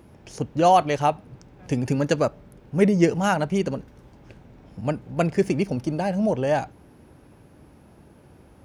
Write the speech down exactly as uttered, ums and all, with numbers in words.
สุดยอดเลยครับถึงถึงมันจะแบบไม่ได้เยอะมากนะพี่แต่มันมันมันคือสิ่งที่ผมกินได้ทั้งหมดเลยอะ